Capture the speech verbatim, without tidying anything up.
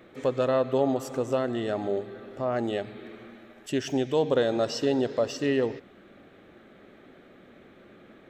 Подара дому сказали ему: «Пане, ти ж недоброе насенье посеял,